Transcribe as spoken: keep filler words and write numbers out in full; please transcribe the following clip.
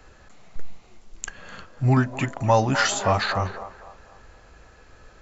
мультик малыш саша